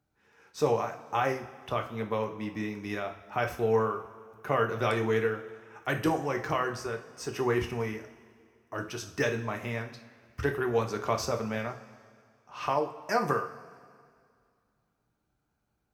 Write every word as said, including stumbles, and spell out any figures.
So I, I talking about me being the uh, high floor card evaluator, I don't like cards that situationally are just dead in my hand, particularly ones that cost seven mana. However,